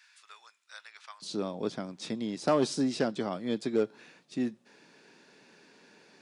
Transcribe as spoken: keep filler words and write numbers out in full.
的问呃那个方式啊，我想请你稍微试一下就好，因为这个其实